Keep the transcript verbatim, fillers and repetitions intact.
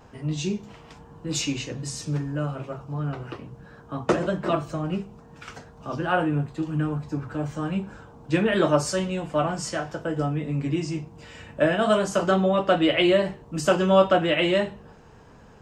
نجي للشيشه. بسم الله الرحمن الرحيم. ها ايضا كارت ثاني، ها بالعربي مكتوب، هنا مكتوب كارت ثاني، جميع اللغات، صيني وفرنسي اعتقد وانجليزي. آه نظرا لاستخدام مواد طبيعيه، مستخدم مواد طبيعيه